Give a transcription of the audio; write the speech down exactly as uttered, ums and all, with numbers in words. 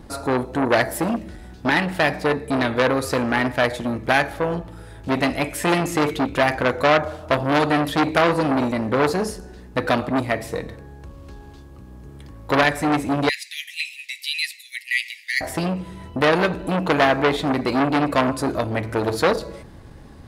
SARS-CoV two vaccine manufactured in a Verocell manufacturing platform with an excellent safety track record of more than three thousand million doses, the company had said. Covaxin is India's totally indigenous COVID nineteen vaccine developed in collaboration with the Indian Council of Medical Research